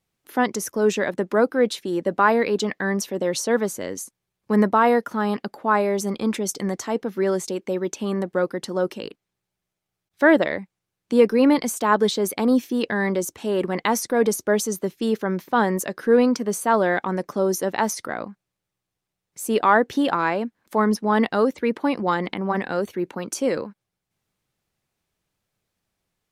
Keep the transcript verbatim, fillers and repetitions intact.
upfront disclosure of the brokerage fee the buyer agent earns for their services. When the buyer-client acquires an interest in the type of real estate they retain the broker to locate. Further, the agreement establishes any fee earned is paid when escrow disperses the fee from funds accruing to the seller on the close of escrow. See R P I, Forms one oh three point one and one oh three point two.